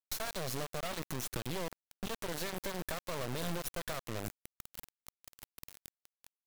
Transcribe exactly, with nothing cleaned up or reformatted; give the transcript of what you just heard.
fases lateral i posterior no presenten cap element destacable.